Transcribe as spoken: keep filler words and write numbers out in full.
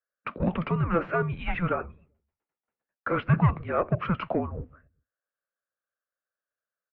otoczonym lasami i jeziorami. Każdego dnia po przedszkolu